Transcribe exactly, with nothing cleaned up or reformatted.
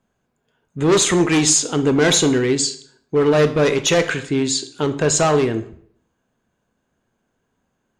Those from Greece and the mercenaries were led by Echecrates and Thessalion.